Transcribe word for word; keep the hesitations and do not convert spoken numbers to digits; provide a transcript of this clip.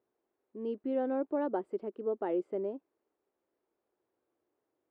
নিপীড়নৰ পৰা বাচি থাকিব পাৰিছেনে?